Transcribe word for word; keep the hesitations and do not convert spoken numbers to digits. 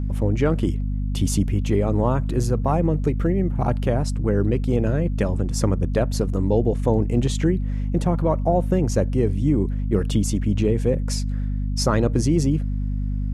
Phone Junkie. T C P J Unlocked is a bi-monthly premium podcast where Mickey and I delve into some of the depths of the mobile phone industry and talk about all things that give you your T C P J fix. Sign up is easy.